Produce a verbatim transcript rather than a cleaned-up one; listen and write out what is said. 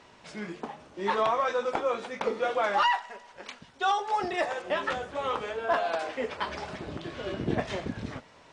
ìlọ abájọ tó kí lọ sí kí n jágbá yẹn. jọ́wọ́ ní ẹ̀.